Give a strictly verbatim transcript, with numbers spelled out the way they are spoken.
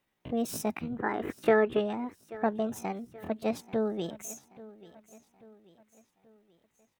to his second wife, Georgia Robinson, for just two weeks.